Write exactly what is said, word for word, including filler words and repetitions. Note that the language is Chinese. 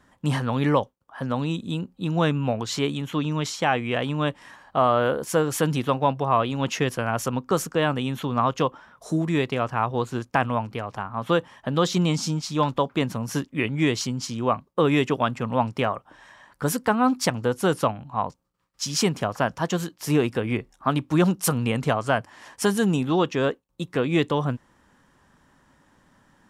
你很容易漏，很容易因因为某些因素，因为下雨啊，因为呃身身体状况不好，因为确诊啊，什么各式各样的因素，然后就忽略掉它，或是淡忘掉它。好，所以很多新年新希望都变成是元月新希望，二月就完全忘掉了。可是刚刚讲的这种好极限挑战，它就是只有一个月，好，你不用整年挑战，甚至你如果觉得一个月都很